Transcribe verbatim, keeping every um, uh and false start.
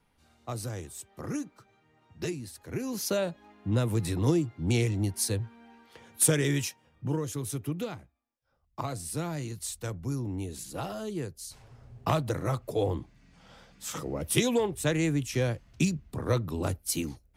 А заяц прыг, да и скрылся на водяной мельнице. Царевич бросился туда, а заяц-то был не заяц, а дракон. Схватил он царевича и проглотил.